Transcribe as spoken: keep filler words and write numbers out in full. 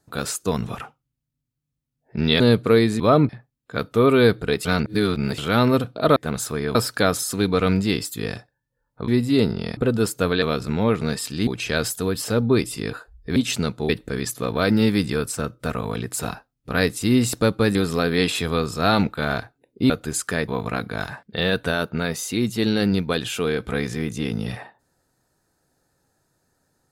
Кастонвар. Не производим вам, которое претендует жанр, ратом своего рассказ с выбором действия. Введение предоставляет возможность ли участвовать в событиях. Вечно повествование ведется от второго лица. Пройтись по подю зловещего замка и отыскать его врага. Это относительно небольшое произведение.